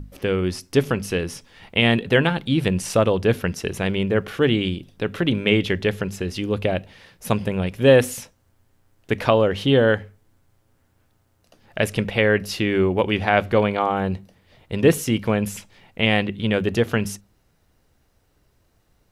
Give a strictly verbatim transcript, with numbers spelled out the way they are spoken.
those differences, and they're not even subtle differences. I mean, they're pretty they're pretty major differences. You look at something like this, the color here, as compared to what we have going on in this sequence, and you know the difference